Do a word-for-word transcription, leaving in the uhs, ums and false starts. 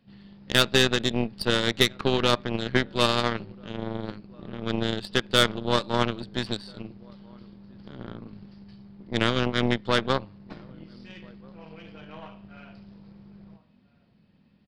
out there. They didn't uh, get caught up in the hoopla, and uh, you know, when they stepped over the white line, it was business. And um, you know, and, and we played well.